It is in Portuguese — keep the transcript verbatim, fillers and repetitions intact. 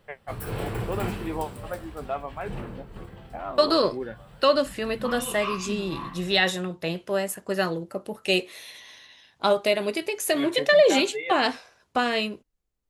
Toda vez que ele voltava, desandava mais ainda. É todo, loucura. Todo filme, toda série de, de viagem no tempo é essa coisa louca, porque altera muito e tem que ser muito inteligente pra, pra